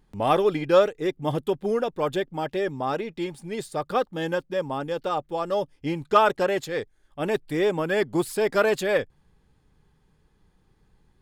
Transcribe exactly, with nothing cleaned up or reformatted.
મારો લીડર એક મહત્ત્વપૂર્ણ પ્રોજેક્ટ માટે મારી ટીમ્સની સખત મહેનતને માન્યતા આપવાનો ઇનકાર કરે છે અને તે મને ગુસ્સે કરે છે.